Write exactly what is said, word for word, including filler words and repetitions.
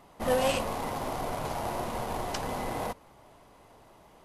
The way